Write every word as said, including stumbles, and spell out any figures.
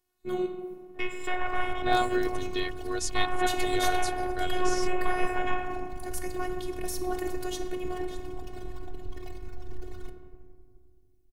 No. Now Ruth and Dick were a scant fifty yards from the crevice. Так сказать, маленькие просмотры, ты точно понимаешь?